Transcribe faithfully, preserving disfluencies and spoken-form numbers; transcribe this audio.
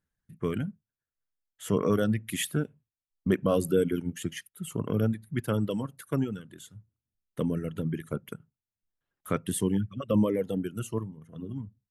böyle. Sonra öğrendik ki işte be- bazı değerlerim yüksek çıktı. Sonra öğrendik ki bir tane damar tıkanıyor neredeyse. Damarlardan biri kalpte. Kalpte sorun yok ama damarlardan birinde sorun var. Anladın mı?